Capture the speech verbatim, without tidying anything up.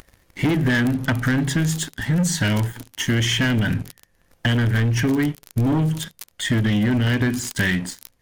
He then apprenticed himself to a shaman and eventually moved to the United States.